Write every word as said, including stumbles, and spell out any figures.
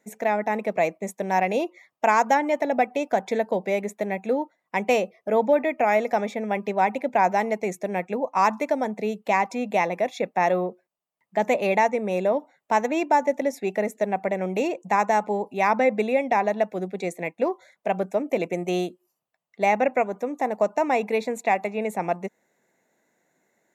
తీసుకురావడానికి ప్రయత్నిస్తున్నారని, ప్రాధాన్యతల బట్టి ఖర్చులకు ఉపయోగిస్తున్నట్లు, అంటే రోబోట్ ట్రయల్ కమిషన్ వంటి వాటికి ప్రాధాన్యత ఇస్తున్నట్లు ఆర్థిక మంత్రి క్యాటీ గ్యాలగర్ చెప్పారు. గత ఏడాది మేలో పదవీ బాధ్యతలు స్వీకరిస్తున్నప్పటి నుండి దాదాపు యాభై బిలియన్ డాలర్ల పొదుపు చేసినట్లు ప్రభుత్వం తెలిపింది. లేబర్ ప్రభుత్వం తన కొత్త మైగ్రేషన్ స్ట్రాటజీని సమర్థి